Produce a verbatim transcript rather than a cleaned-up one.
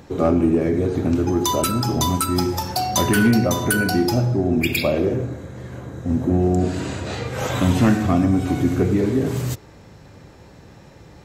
अस्पताल ले जाया गया सिकंदरपुर अस्पताल में, तो वहाँ के अटेंडिंग डॉक्टर ने देखा तो वो मृत पाया गया। उनको कंसर्न थाने में सूचित कर दिया गया।